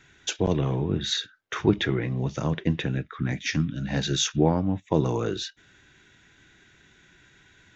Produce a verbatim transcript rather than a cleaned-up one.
Swallow is twittering without internet connection and has a swarm of followers.